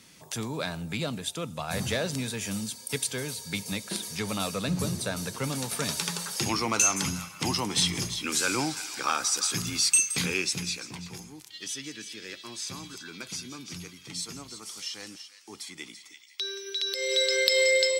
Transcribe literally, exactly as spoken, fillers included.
To and be understood by jazz musicians, hipsters, beatniks, juvenile delinquents, and the criminal fringe. Bonjour madame, bonjour monsieur. Nous allons, grâce à ce disque créé spécialement pour vous, essayer de tirer ensemble le maximum de qualité sonore de votre chaîne Haute Fidélité.